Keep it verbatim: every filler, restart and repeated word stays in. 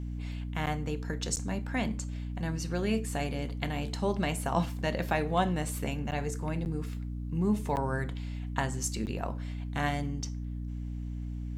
and they purchased my print. And I was really excited, and I told myself that if I won this thing, that I was going to move move forward as a studio. And